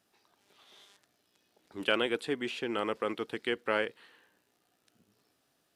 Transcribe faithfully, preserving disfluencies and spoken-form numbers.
জানা গেছে বিশ্বের নানা প্রান্ত থেকে প্রায়